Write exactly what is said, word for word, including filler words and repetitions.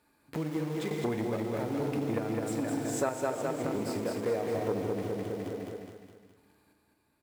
ꯄꯨꯔꯤꯒꯤ ꯍꯧꯖꯤꯛ ꯑꯣꯏꯔꯤꯕ ꯀꯥꯡꯂꯨꯞꯀꯤ ꯏꯔꯥꯡ ꯑꯁꯤꯅ ꯁꯥ ꯁꯥ ꯁꯥꯒꯤ ꯄꯨꯟꯁꯤꯗ ꯀꯌꯥ ꯃꯇꯝ